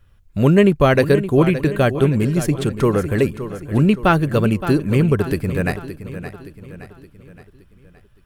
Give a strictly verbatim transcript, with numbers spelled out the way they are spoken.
முன்னணி பாடகர் கோடிட்டுக் காட்டும் மெல்லிசைச் சொற்றொடர்களை உன்னிப்பாக கவனித்து மேம்படுத்துகின்றன.